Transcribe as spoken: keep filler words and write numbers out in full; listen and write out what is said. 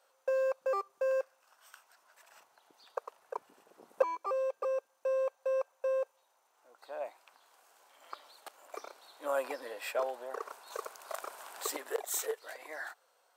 Okay. You want to get me a shovel there? See if it'd sit right here.